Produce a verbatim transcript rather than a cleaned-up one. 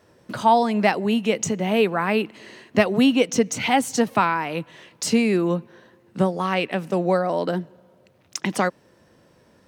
calling that we get today, right? That we get to testify to the light of the world. It's our